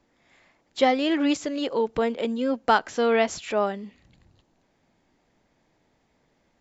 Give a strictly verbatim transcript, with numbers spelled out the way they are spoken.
Jaleel recently opened a new Bakso restaurant